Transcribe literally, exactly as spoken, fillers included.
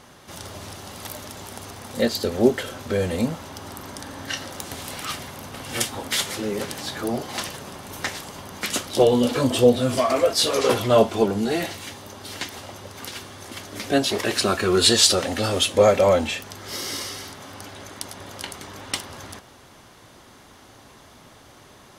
It's the wood burning. It's clear, it's cool. It's all in a controlled environment, so there's no problem there. The pencil acts like a resistor and glows bright orange.